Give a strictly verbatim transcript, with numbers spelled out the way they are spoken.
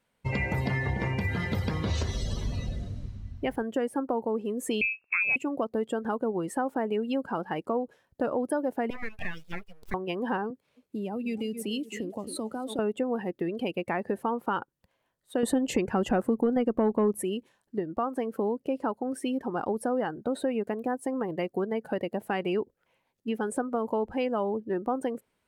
一份最新報告顯示，中國對進口嘅回收廢料要求提高，對澳洲嘅廢料問題有嚴重影響。而有預料指，全國塑膠稅將會係短期嘅解決方法。瑞信全球財富管理嘅報告指，聯邦政府、機構公司同埋澳洲人都需要更加精明地管理佢哋嘅廢料。呢份新報告披露，聯邦政府